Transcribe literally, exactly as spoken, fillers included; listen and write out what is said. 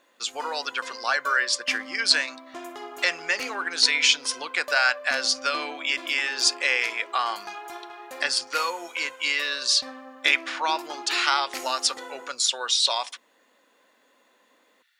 What are all the different libraries that you're using? And many organizations look at that as though it is a um, as though it is a problem to have lots of open source software.